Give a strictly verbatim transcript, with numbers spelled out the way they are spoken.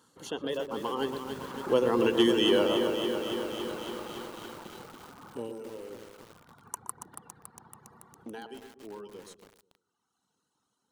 percent made up my mind whether I'm going to do the uh, uh, Navi or the